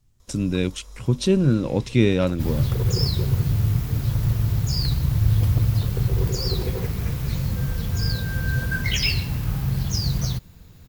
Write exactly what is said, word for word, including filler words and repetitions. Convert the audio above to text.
같은데 혹시 교체는 어떻게 하는 거야?